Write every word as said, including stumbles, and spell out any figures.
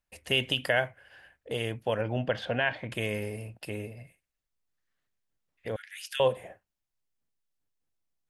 estética eh, por algún personaje que, que, que- o la historia.